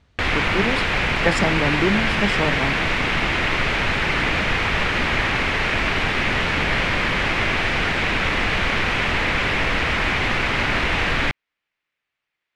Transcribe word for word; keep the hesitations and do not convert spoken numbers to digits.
estructures que semblen dunes de sorra.